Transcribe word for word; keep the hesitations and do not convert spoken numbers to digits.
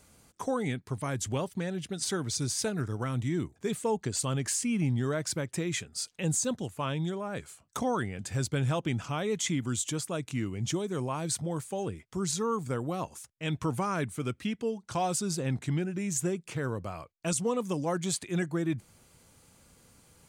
Corient provides wealth management services centered around you. They focus on exceeding your expectations and simplifying your life. Corient has been helping high achievers just like you enjoy their lives more fully, preserve their wealth, and provide for the people, causes, and communities they care about. As one of the largest integrated